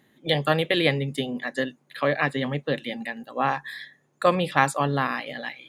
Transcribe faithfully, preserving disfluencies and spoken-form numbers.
อย่างตอนนี้ไปเรียนจริง ๆ อาจจะ เขาอาจจะยังไม่เปิดเรียนกัน แต่ว่าก็มี คลาส ออนไลน์อะไร